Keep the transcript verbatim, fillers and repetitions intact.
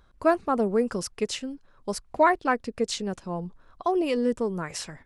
Grandmother Winkle's kitchen was quite like the kitchen at home, only a little nicer.